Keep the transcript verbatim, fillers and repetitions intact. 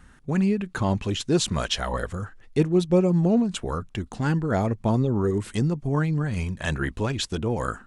When he had accomplished this much, however, it was but a moment's work to clamber out upon the roof in the pouring rain and replace the door.